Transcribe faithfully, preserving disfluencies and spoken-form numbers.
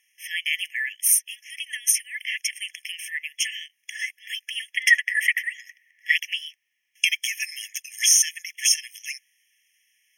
find anywhere else, including those who aren't actively looking for a new job, but might be open to the perfect role, like me. In a given month, over seventy percent of LinkedIn